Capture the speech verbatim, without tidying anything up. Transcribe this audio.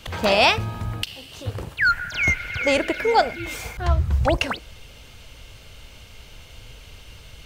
개. 근데 이렇게 큰 건 오케이.